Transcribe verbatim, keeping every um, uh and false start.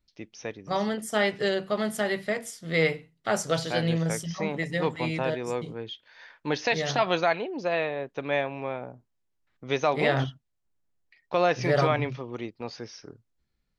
Tipo séries assim. Common Side, eh, Common Side Effects, vê. Pá, se gostas de Side Effect, animação, sim, por vou exemplo, e apontar da, e logo sim. vejo. Mas se disseste que Yeah, gostavas de animes, é também é uma. Vês yeah. alguns? Qual é assim o Ver teu algum. anime favorito? Não sei se.